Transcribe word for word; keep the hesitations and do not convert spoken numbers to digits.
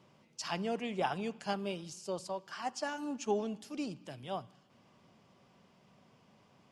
자녀를 양육함에 있어서 가장 좋은 툴이 있다면